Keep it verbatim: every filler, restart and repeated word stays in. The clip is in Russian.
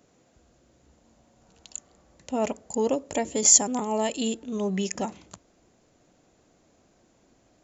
паркур профессионала и нубика